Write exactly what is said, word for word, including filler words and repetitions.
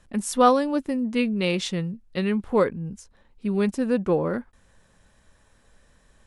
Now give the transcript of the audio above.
and swelling with indignation and importance, he went to the door.